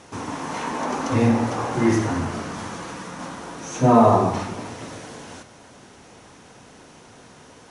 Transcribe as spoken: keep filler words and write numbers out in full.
いいですかね。さあ